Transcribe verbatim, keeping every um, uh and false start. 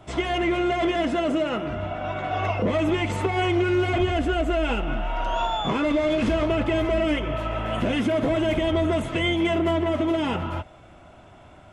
Toshkent gullab yashasin. O'zbekiston gullab yashasin. Ana Bobur Shoh mahkam bo'ling. Dilshod Hoji akamizni Stinger nomloti bilan